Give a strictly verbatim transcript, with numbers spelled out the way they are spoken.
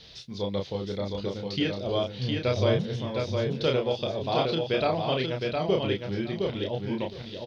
Sonderfolge dann präsentiert, aber das war jetzt erstmal was unter der Woche erwartet. Wer da nochmal den ganzen Überblick will, den Überblick auch nur noch